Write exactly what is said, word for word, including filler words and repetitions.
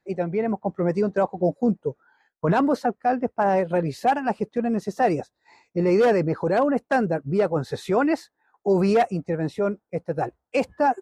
y también hemos comprometido un trabajo conjunto con ambos alcaldes para realizar las gestiones necesarias en la idea de mejorar un estándar vía concesiones o vía intervención estatal. Esta